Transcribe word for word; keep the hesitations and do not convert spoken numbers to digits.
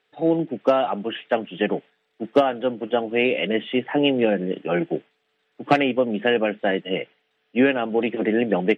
서훈 국가안보실장 주재로 국가안전보장회의 엔에스씨 상임위원회를 열고 북한의 이번 미사일 발사에 대해 유엔 안보리 결의를 명백히